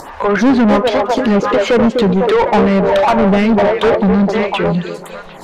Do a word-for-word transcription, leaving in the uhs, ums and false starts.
Aux Jeux olympiques, la spécialiste du dos enlève trois médailles, dont deux en individuel.